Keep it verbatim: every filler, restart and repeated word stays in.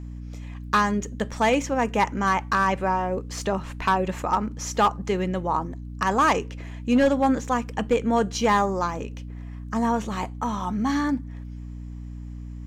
And the place where I get my eyebrow stuff powder from stopped doing the one I like. You know, the one that's like a bit more gel-like. And I was like, oh man.